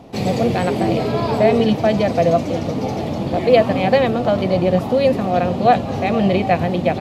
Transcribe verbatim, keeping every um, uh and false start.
maupun ke anak saya. Saya milih Fajar pada waktu itu. Tapi ya ternyata memang kalau tidak direstuin sama orang tua, saya menderita kan di Jakarta.